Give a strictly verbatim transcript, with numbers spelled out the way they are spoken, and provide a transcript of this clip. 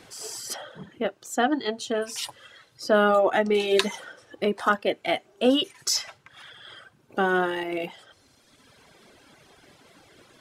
yep, seven inches. So I made a pocket at eight by